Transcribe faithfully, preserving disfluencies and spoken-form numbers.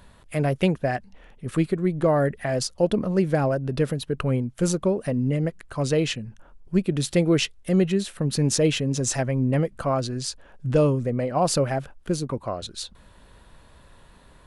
And I think that if we could regard as ultimately valid the difference between physical and mnemic causation, we could distinguish images from sensations as having mnemic causes, though they may also have physical causes.